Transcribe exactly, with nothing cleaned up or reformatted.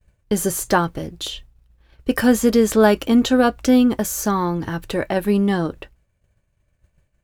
is a stoppage, because it is like interrupting a song after every note.